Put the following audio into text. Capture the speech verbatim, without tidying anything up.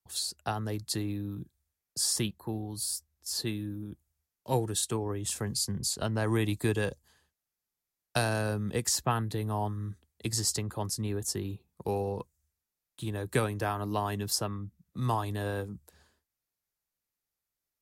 and they do sequels to older stories, for instance, and they're really good at um, expanding on existing continuity, or, you know, going down a line of some minor